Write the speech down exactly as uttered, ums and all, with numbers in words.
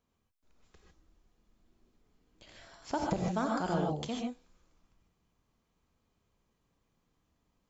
Фактор два. Караоке.